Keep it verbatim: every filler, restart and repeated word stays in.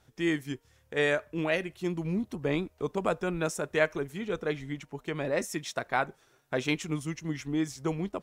teve é, um Eric indo muito bem. Eu tô batendo nessa tecla vídeo atrás de vídeo porque merece ser destacado. A gente nos últimos meses deu muita